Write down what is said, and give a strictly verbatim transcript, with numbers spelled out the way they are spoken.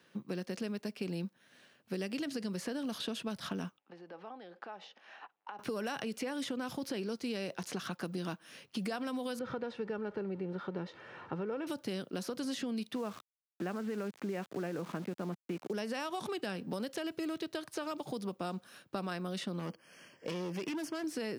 ולתת להם את הכלים, ולהגיד להם זה גם בסדר לחשוש בהתחלה. וזה דבר נרכש. הפעולה, היציאה הראשונה החוצה היא לא תהיה הצלחה כבירה, כי גם למורה זה חדש וגם לתלמידים זה חדש. אבל לא לוותר, לעשות איזשהו ניתוח, למה זה לא הצליח, אולי לא הכנתי אותה מספיק, אולי זה היה ארוך מדי, בוא נצא לפעילות יותר קצרה בחוץ בפעם, פעמיים הראשונות. ועם הזמן זה,